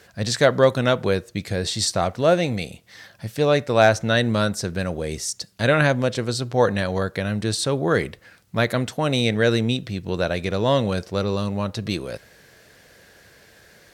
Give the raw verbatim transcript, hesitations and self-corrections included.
I just got broken up with because she stopped loving me. I feel like the last nine months have been a waste. I don't have much of a support network, and I'm just so worried. Like, I'm twenty and rarely meet people that I get along with, let alone want to be with.